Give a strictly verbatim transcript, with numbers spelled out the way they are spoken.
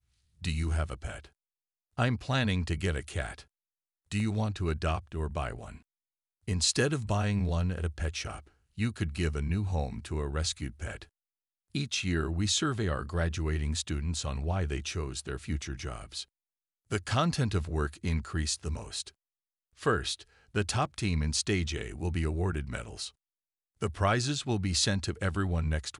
Do you have a pet? I'm planning to get a cat. Do you want to adopt or buy one? Instead of buying one at a pet shop, you could give a new home to a rescued pet. Each year, we survey our graduating students on why they chose their future jobs. The content of work increased the most. First, the top team in Stage A will be awarded medals. The prizes will be sent to everyone next